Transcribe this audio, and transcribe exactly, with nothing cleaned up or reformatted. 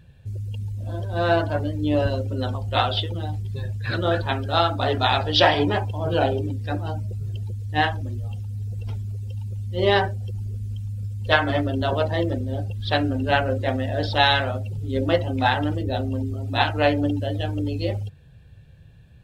À, thằng nó nhờ mình làm học trò xíu nữa. Nó nói thằng đó bậy bạ phải rầy nó. Thôi rầy mình cảm ơn ha, mình rồi thế nha. Cha mẹ mình đâu có thấy mình nữa, sanh mình ra rồi cha mẹ ở xa rồi, giờ mấy thằng bạn nó mới gần mình, bạn rầy mình tại sao mình đi ghét.